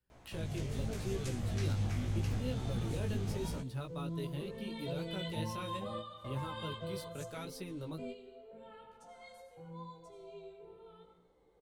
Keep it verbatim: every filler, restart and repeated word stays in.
शिक्षा के बच्चे बच्चियां इतने बढ़िया ढंग से समझा पाते हैं कि इलाका कैसा है, यहाँ पर किस प्रकार से नमक